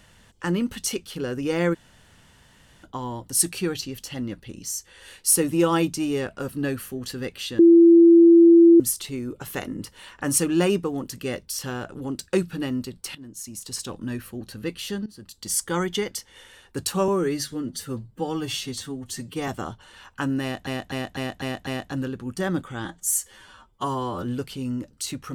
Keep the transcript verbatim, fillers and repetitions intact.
And in particular, the area are the security of tenure piece. So the idea of no fault eviction to offend, and so Labour want to get uh, want open-ended tenancies to stop no fault evictions and to discourage it. The Tories want to abolish it altogether, and uh, uh, uh, uh, uh, and the Liberal Democrats are looking to promote